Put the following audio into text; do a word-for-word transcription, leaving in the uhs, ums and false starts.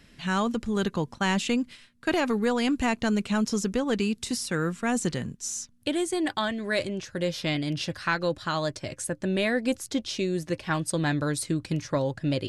how the political clashing could have a real impact on the council's ability to serve residents. It is an unwritten tradition in Chicago politics that the mayor gets to choose the council members who control committees.